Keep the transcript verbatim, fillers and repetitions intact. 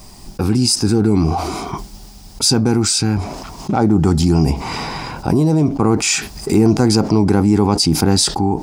vlízt do domu. Seberu se a jdu do dílny. Ani nevím proč, jen tak zapnu gravírovací fresku